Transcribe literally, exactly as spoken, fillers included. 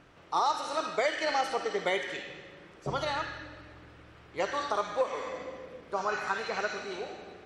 आप वसल्लम बैठ के नमाज पढ़ते थे, बैठ के, समझ रहे हैं आप? या तो तरब्बुअ जो हमारी खाने की हालत होती है वो,